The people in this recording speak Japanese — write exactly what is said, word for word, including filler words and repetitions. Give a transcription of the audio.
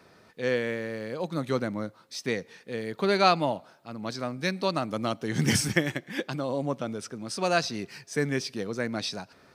えー、多くの兄弟もして、えー、これがもうあの町田の伝統なんだなというんですねあの思ったんですけども、素晴らしい洗礼式がございました。